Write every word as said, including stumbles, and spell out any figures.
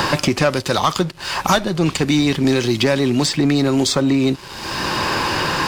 كتابة العقد عدد كبير من الرجال المسلمين المصلين